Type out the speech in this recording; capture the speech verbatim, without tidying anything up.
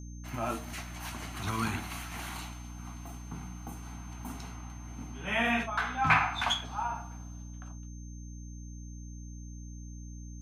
Vale. Lo veo. ¡Bien, familia!